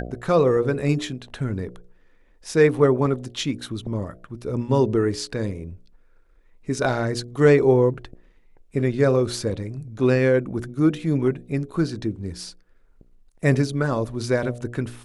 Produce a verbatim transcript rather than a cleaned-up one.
the color of an ancient turnip, save where one of the cheeks was marked with a mulberry stain. His eyes, gray-orbed, in a yellow setting, glared with good-humored inquisitiveness, and his mouth was that of the conf